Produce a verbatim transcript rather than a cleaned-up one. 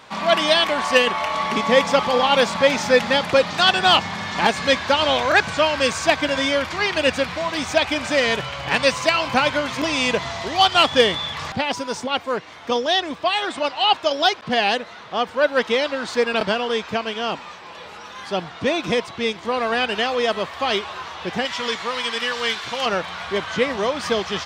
Freddie Andersen, he takes up a lot of space in net, but not enough, as McDonald rips home his second of the year, three minutes and forty seconds in, and the Sound Tigers lead one nothing. Pass in the slot for Gallant, who fires one off the leg pad of Frederik Andersen, and a penalty coming up. Some big hits being thrown around, and now we have a fight potentially brewing in the near wing corner. We have Jay Rosehill just